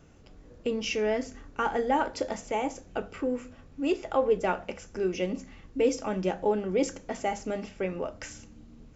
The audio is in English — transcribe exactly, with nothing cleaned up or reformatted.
Insurers are allowed to assess, approve with or without exclusions based on their own risk assessment frameworks.